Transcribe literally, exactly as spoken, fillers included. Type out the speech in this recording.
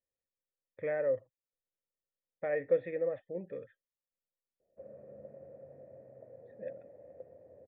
Claro, para ir consiguiendo más puntos.